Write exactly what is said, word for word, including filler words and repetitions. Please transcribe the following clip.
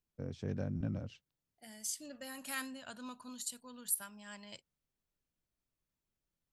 e, şeyler neler? Ee, şimdi ben kendi adıma konuşacak olursam yani